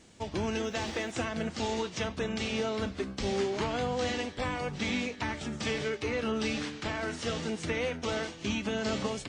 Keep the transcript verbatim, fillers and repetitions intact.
Who knew that Ben Simon fool would jump in the Olympic pool? Royal wedding parody, action figure Italy, Paris Hilton stapler, even a ghost